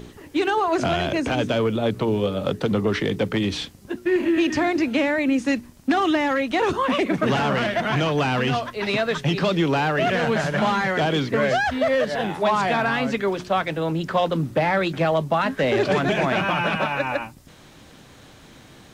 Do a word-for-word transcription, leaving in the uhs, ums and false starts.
You know what was funny? Uh, Tad, I would like to uh, to negotiate a peace. He turned to Gary and he said, "No, Larry, get away from Larry." Right, right. No, Larry. No, in the other speech, he called you Larry. There was fire. That is great. There was yeah. When Scott Einziger was talking to him, he called him Barry Galabate at one point.